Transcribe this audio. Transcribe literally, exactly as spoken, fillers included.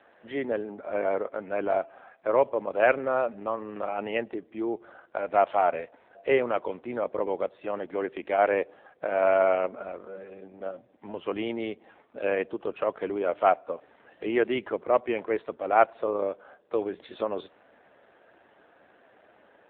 nella Europa moderna non ha niente più eh, da fare. È una continua provocazione glorificare eh, Mussolini e eh, tutto ciò che lui ha fatto. E io dico, proprio in questo palazzo dove ci sono